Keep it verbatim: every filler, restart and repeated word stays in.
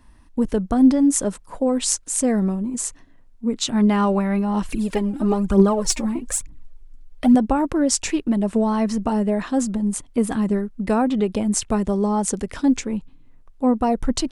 with abundance of coarse ceremonies, which are now wearing off even among the lowest ranks. And the barbarous treatment of wives by their husbands is either guarded against by the laws of the country, or by particular